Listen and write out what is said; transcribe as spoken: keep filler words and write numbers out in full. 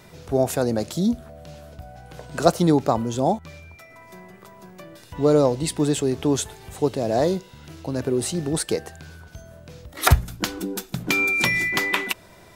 pour en faire des maquis, gratiner au parmesan, ou alors disposer sur des toasts frottés à l'ail, qu'on appelle aussi bruschetta.